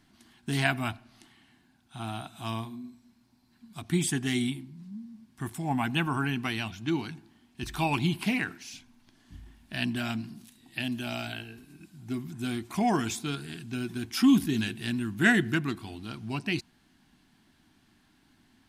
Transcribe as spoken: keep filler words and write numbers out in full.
They have a, uh, a, a piece that they perform. I've never heard anybody else do it. It's called He Cares. And um, and uh, the the chorus, the, the, the truth in it, and they're very biblical, the, what they